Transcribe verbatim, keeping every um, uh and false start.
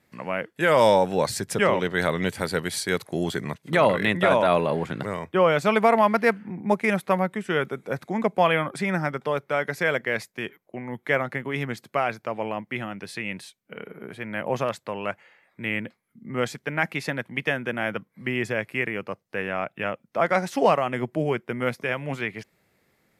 vai? Joo, vuosi sitten se Joo. tuli pihalle. Nythän se vissiin jotkut uusinnat. Joo, niin taitaa Joo. olla uusinnat. Joo. Joo, ja se oli varmaan, mä tiedän, mua kiinnostaa vähän kysyä, että, että, että kuinka paljon, siinähän te toitte aika selkeästi, kun kerrankin kun ihmiset pääsi tavallaan behind the scenes äh, sinne osastolle, niin myös sitten näki sen, että miten te näitä biisejä kirjoitatte ja, ja aika suoraan niin kuin puhuitte myös teidän musiikista.